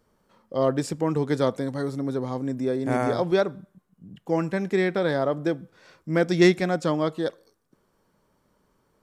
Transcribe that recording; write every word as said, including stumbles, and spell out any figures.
Disappoint होके जाते हैं, भाई उसने मुझे भाव नहीं दिया, ये नहीं दिया। अब यार कंटेंट क्रिएटर है यार, अब दे मैं तो यही कहना चाहूँगा कि